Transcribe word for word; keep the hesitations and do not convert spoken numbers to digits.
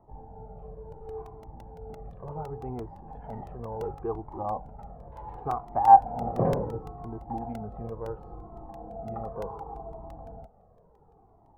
I love how everything is intentional, it builds up. It's not fast in this, in this movie, in this universe. You know, the